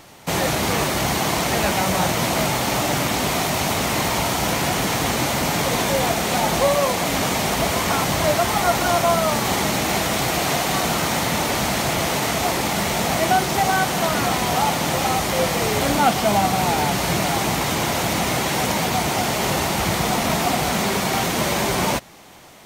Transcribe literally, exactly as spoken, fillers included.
Lascia la macchina.